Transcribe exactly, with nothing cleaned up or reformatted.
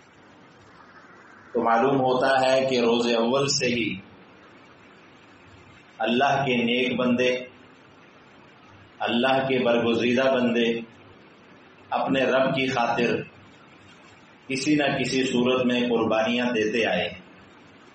तो मालूम होता है कि रोज़े अव्वल से ही अल्लाह के नेक बंदे, अल्लाह के बरगुज़ीदा बंदे अपने रब की खातिर किसी न किसी सूरत में कुर्बानियां देते आए।